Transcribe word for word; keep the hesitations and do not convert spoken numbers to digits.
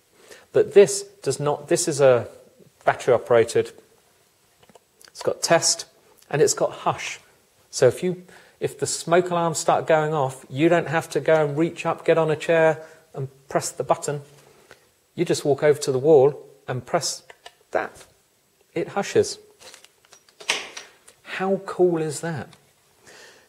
But this does not, this is a battery operated, it's got test and it's got hush. So if you, if the smoke alarms start going off, you don't have to go and reach up, get on a chair and press the button. You just walk over to the wall and press that. It hushes. How cool is that?